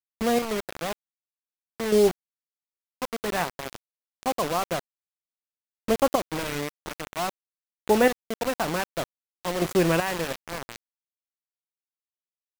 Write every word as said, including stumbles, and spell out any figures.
ไม่มีแล้วมีไม่ได้เท่ากับว่าแบบมันก็จบเลยแต่ว่ากูไม่กูไม่สามารถแบบเอามันคืนมาได้เลย